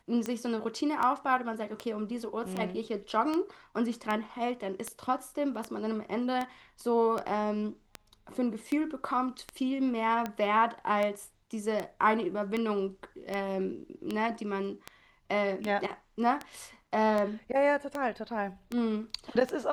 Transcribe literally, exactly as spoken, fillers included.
sich so eine Routine aufbaut und man sagt, okay, um diese Uhrzeit mhm. gehe ich jetzt joggen und sich dran hält, dann ist trotzdem, was man dann am Ende so ähm, für ein Gefühl bekommt, viel mehr wert als diese eine Überwindung, ähm, ne, die man, äh, ja. ja, ne? Ähm, ja, ja, total, total. Mhm. Das ist auch